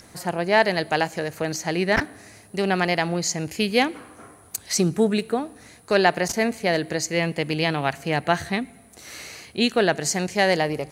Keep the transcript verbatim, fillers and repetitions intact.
Desarrollar en el Palacio de Fuensalida de una manera muy sencilla, sin público, con la presencia del presidente Emiliano García Paje y con la presencia de la directora